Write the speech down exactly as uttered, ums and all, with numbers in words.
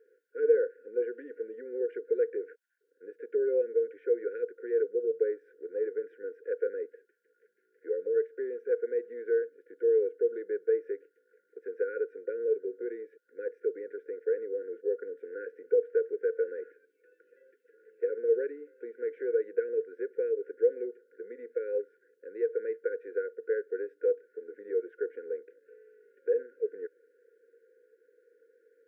Hi there, I'm Leisure B from the Human Workshop Collective. In this tutorial I'm going to show you how to create a wobble bass with Native Instruments F M eight. If you are a more experienced F M eight user, this tutorial is probably a bit basic, but since I added some downloadable goodies, it might still be interesting for anyone who's working on some nasty dubstep with F M eight. If you haven't already, please make sure that you download the zip file with the drum loop, the MIDI files, and the F M eight patches I've prepared for this tut from the video description link. Then open your